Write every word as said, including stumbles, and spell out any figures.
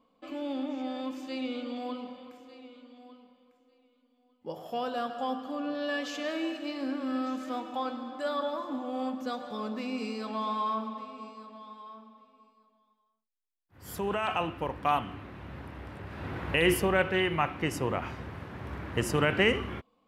في الملك وخلق كل شيء فقدره تقديرا. সূরা আল ফুরকান এই সূরাটি মাক্কি সূরা। এই সূরাটি